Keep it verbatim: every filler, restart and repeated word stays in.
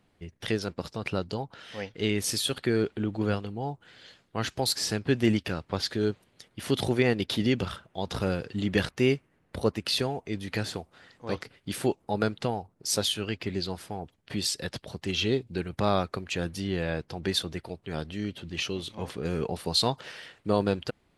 est très importante là-dedans. Oui, Et c'est sûr que le gouvernement, moi je pense que c'est un peu délicat parce que il faut trouver un équilibre entre liberté, protection, éducation. oui, Donc il faut en même temps s'assurer que les enfants puissent être protégés, de ne pas, comme tu as dit, euh, tomber sur des contenus adultes ou des choses mhm, off- euh, offensants, mais en même temps